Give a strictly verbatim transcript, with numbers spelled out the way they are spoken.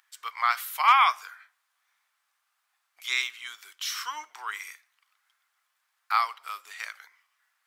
but my Father gave you the true bread out of the heaven.